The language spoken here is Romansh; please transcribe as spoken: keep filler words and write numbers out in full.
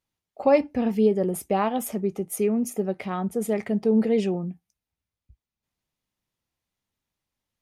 Quei pervia dallas biaras habitaziuns da vacanzas el cantun Grischun.